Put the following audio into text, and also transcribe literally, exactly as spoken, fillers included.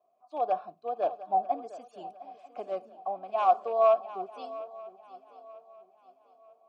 做的很多的蒙恩的事情，可能我们要多读经，